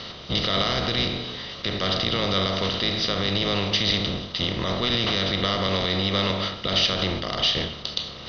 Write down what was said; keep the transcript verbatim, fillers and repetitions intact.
I Caladri che partirono dalla fortezza venivano uccisi tutti, ma quelli che arrivavano venivano lasciati in pace.